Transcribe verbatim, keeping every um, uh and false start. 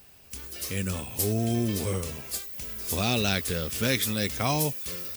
in the whole world, who I like to affectionately call